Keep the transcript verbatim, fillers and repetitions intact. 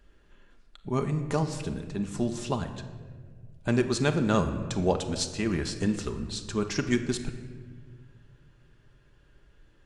were engulfed in it in full flight, and it was never known to what mysterious influence to attribute this